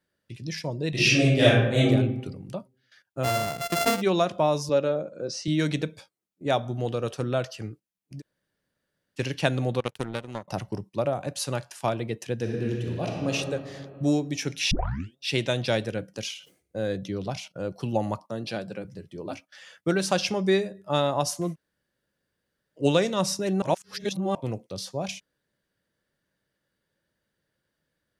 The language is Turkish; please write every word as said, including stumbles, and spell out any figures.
Şekilde şu anda erişime engel engel bir durumda. Eee, diyorlar bazıları, eee, C E O gidip "Ya, bu moderatörler kim?" Getirir kendi moderatörlerini atar gruplara. Hepsini aktif hâle getirebilir diyorlar ama işte bu birçok kişiyi şeyden caydırabilir, eee, diyorlar, eee, kullanmaktan caydırabilir diyorlar. Böyle saçma bir, aaa, aslında olayın aslında eline noktası var.